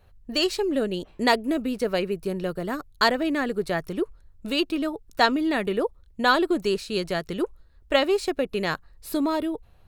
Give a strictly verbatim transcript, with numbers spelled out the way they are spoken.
దేశంలోని నగ్నబీజ వైవిధ్యంలోగల అరవైనాలుగు జాతులు, వీటిలో తమిళనాడులో నాలుగు దేశీయ జాతులు, ప్రవేశపెట్టిన సుమారు